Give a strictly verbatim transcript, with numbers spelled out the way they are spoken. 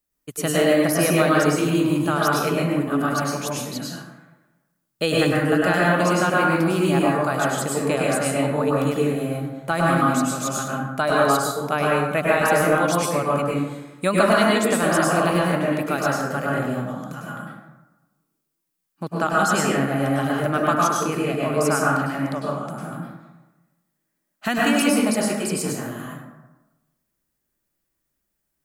Itselleen tässä siemaisi viiniin taas ennen kuin avaisi mustinsa. Ei hän kylläkään olisi tarvinnut viiniä rohkaisuksi lukeakseen voin kirjeen, tai mainosroskan, tai laskun, tai repäisen postikortin, jonka hänen ystävänsä oli lähettänyt pikaisesti Karelian valtaan. Mutta asianajajan lähettämä paksu kirje oli saanut hänen tolottaan. Hän tiesi, mitä se piti sisällään.